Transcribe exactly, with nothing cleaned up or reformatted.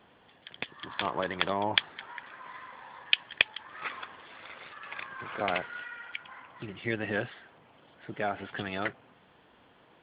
It's not lighting at all. We've got, you can hear the hiss, so gas is coming out.